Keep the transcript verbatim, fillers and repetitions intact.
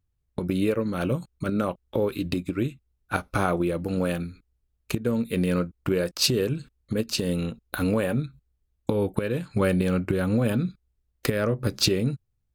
obiyito malo manok o i digri apar wiye abongwen. Ki dong i nino dwe acel me ceng angwen o kwede wa i nino dwe angwen kero pa ceng